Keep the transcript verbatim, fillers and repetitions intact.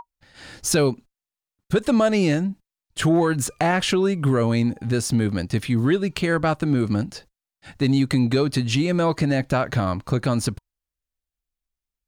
So put the money in towards actually growing this movement. If you really care about the movement, then you can go to G M L connect dot com, click on support.